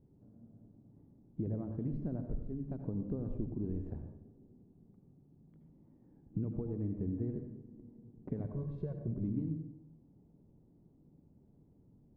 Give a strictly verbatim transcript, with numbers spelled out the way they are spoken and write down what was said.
Y el evangelista la presenta con toda su crudeza. No pueden entender que la cruz sea cumplimiento